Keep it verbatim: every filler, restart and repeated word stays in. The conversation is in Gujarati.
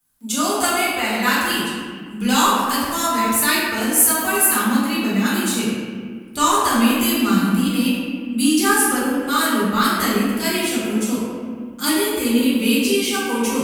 જો તમે પહેલાથી જ બ્લોગ અથવા વેબસાઇટ પર સફળ સામગ્રી બનાવી છે, તો તમે તે માહિતીને બીજા સ્વરૂપમાં રૂપાંતરિત કરી શકો છો અને તેને વેચી શકો છો.